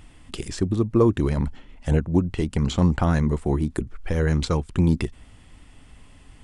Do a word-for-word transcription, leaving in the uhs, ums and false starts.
in case it was a blow to him, and it would take him some time before he could prepare himself to meet it.